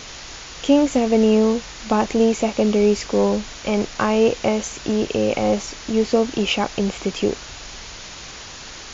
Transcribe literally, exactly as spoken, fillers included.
Kings Avenue, Bartley Secondary School, and I S E A S Yusof Ishak Institute.